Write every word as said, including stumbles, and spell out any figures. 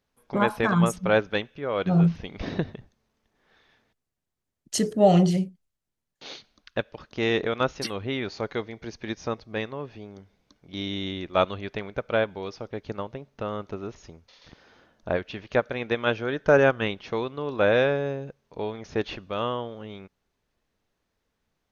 Comecei numas Lataço. praias bem piores, Ah, assim. tipo onde? É porque eu nasci no Rio, só que eu vim pro Espírito Santo bem novinho. E lá no Rio tem muita praia boa, só que aqui não tem tantas assim. Aí eu tive que aprender majoritariamente ou no Lé, ou em Setibão, em